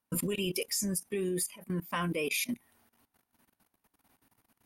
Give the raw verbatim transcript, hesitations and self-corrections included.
of Willie Dixon's Blues Heaven Foundation.